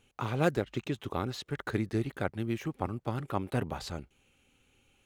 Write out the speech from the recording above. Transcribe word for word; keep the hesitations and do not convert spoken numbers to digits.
اعلی درجٕ کس دکانس پیٹھ خریدٲری کرنہٕ وز چھ پنن پان کمتر باسان۔